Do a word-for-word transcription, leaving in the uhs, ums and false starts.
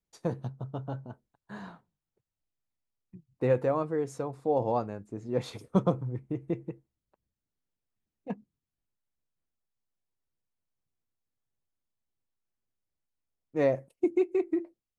Tem até uma versão forró, né? Não sei se você já chegou a ouvir. É.